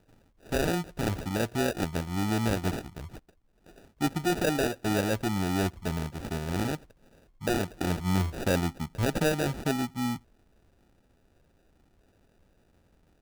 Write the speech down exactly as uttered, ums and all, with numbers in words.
فعل تمثیلات اولیه نازل شده. یکی دو سال در ایالات نیویورک به نازل شده. بعد از نه سالگی تا چهارده سالگی